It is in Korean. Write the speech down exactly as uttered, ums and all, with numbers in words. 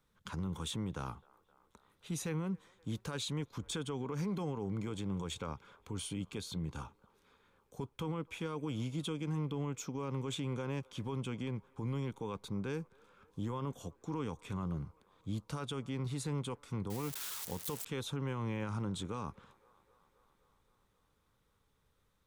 갖는 것입니다. 희생은 이타심이 구체적으로 행동으로 옮겨지는 것이라 볼 수 있겠습니다. 고통을 피하고 이기적인 행동을 추구하는 것이 인간의 기본적인 본능일 것 같은데 이와는 거꾸로 역행하는 이타적인 희생적 행동을 어떻게 설명해야 하는지가